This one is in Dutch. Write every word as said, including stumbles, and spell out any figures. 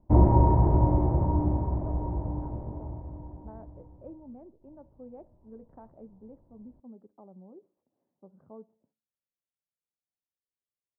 Maar één moment in dat project wil ik graag even belichten, want die vond ik het allermooist. Dat was een groot